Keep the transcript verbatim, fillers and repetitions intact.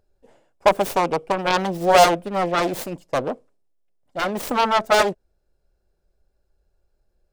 Profesör Doktor Muhammed Ziauddin Evrais'in kitabı. Yani Müslümanlar tarih